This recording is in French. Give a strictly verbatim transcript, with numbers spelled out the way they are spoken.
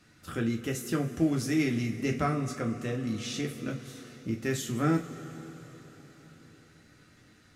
Entre les questions posées et les dépenses comme telles, les chiffres, là, étaient souvent